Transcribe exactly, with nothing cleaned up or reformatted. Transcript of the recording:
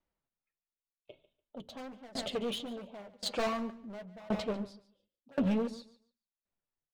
The town has traditionally had strong Nez Perce teams that use